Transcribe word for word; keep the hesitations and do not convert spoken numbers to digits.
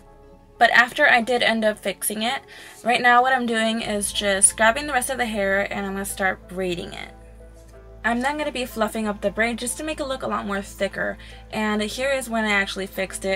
But after I did end up fixing it, right now what I'm doing is just grabbing the rest of the hair and I'm going to start braiding it. I'm then going to be fluffing up the braid just to make it look a lot more thicker. And here is when I actually fixed it.